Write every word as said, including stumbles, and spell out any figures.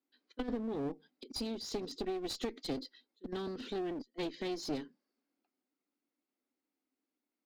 Furthermore, its use seems to be restricted to non-fluent aphasia.